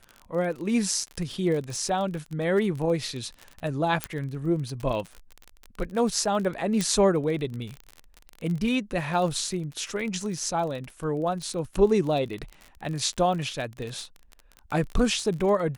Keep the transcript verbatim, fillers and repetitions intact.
or at least to hear the sound of merry voices and laughter in the rooms above. But no sound of any sort awaited me. Indeed, the house seemed strangely silent for one so fully lighted, and astonished at this, I pushed the door